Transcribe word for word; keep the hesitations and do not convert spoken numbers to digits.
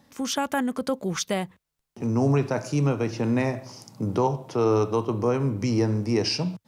fushata në këto kushte. Numri takimeve që ne do të, do të bëjmë bie ndjeshëm.